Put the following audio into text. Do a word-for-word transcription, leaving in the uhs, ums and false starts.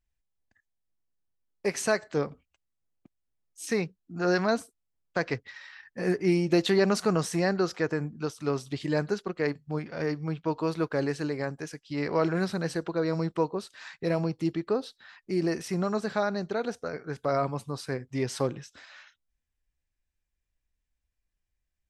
Exacto. Sí, lo demás, ¿para qué? Eh, y de hecho ya nos conocían los que aten- los, los vigilantes porque hay muy, hay muy pocos locales elegantes aquí, o al menos en esa época había muy pocos, eran muy típicos, y le- si no nos dejaban entrar les, pa- les pagábamos, no sé, diez soles.